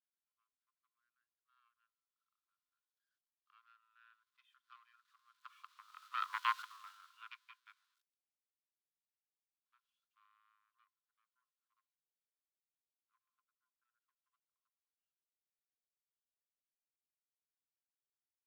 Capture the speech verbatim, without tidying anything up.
فترة معينة اسمها على ال على ال التيشيرت أو اليونيفورم بتاعها، فلا الموضوع كان غريب جدا. بس ف لا كنت بقى خلاص رغم إنه كان هو كان رخم فبس خلاص.